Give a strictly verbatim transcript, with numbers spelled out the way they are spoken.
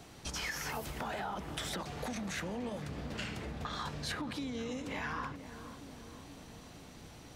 Ne diyorsun? Bayağı tuzak kurmuş oğlum. Aa, çok iyi ya.